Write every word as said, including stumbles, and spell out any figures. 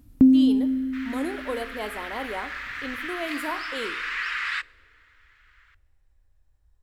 तीन म्हणून ओळखल्या जाणाऱ्या इन्फ्लुएंझा ए